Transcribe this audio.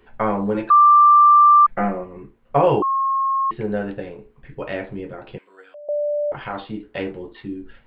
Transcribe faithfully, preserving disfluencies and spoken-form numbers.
Um, when it um oh, this is another thing people ask me about Kim Burrell, how she's able to